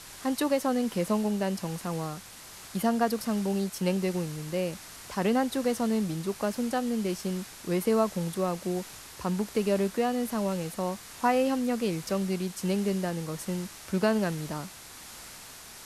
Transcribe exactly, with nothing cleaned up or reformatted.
한쪽에서는 개성공단 정상화, 이산가족 상봉이 진행되고 있는데 다른 한쪽에서는 민족과 손잡는 대신 외세와 공조하고 반복 대결을 꾀하는 상황에서 화해 협력의 일정들이 진행된다는 것은 불가능합니다.